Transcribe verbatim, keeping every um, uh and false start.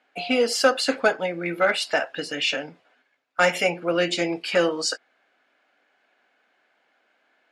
He has subsequently reversed that position. I think religion kills